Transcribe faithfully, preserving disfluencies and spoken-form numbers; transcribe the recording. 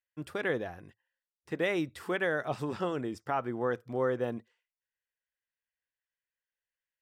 on Twitter then. Today, Twitter alone is probably worth more than